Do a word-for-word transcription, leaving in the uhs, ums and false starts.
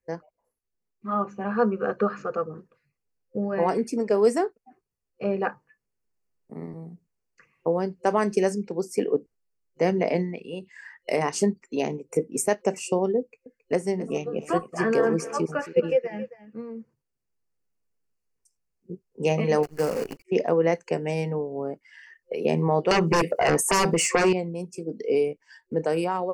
ده. اه بصراحة بيبقى تحفة طبعا. و هو انتي متجوزة؟ آه لا. مم. هو انت طبعا انت لازم تبصي لقدام، لان ايه، آه، عشان ت- يعني تبقي ثابته في شغلك. لازم يعني افرضي بالظبط انا اتجوزتي بفكر في وفي، كده. مم. يعني لو جو- في اولاد كمان، ويعني الموضوع بيبقى صعب شويه ان انت مضيعه